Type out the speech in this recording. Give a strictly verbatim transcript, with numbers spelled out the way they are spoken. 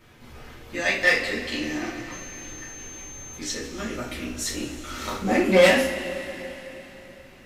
You like that cookie, huh? He says, move, I can't see. Move, Dad.